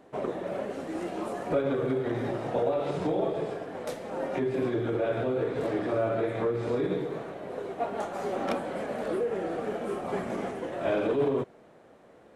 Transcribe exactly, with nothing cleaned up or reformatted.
Pleasure with you. A lot of sport. Gives you a bit of athletics when you got out there for a sleep. And a little